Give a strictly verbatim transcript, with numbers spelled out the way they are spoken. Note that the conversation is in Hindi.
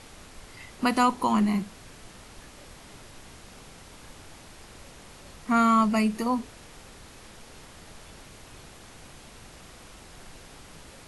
बताओ कौन है? हाँ भाई तो